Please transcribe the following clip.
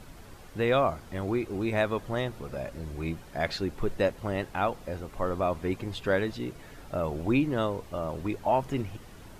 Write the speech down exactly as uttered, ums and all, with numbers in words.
They are, and we, we have a plan for that, and we've actually put that plan out as a part of our vacant strategy. Uh, we know uh, we often